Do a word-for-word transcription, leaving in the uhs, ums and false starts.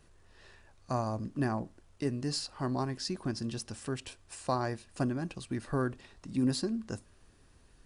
Um, now, in this harmonic sequence, in just the first five fundamentals, we've heard the unison, the